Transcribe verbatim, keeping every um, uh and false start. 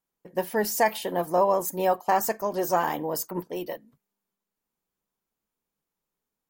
The first section of Lowell's neoclassical design was completed.